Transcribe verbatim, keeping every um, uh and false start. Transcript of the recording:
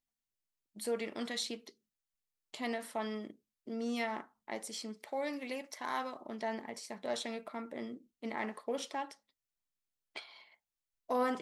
so den Unterschied kenne von mir, als ich in Polen gelebt habe und dann, als ich nach Deutschland gekommen bin, in eine Großstadt. Und